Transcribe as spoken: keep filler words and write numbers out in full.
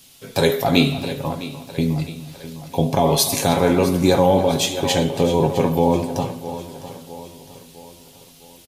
tre famiglie, no? Quindi compravo sti carrelloni di roba a cinquecento euro per volta.